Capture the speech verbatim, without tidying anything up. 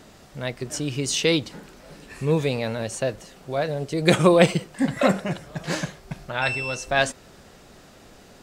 And I could see his shade moving, and I said, why don't you go away? Now he was fast.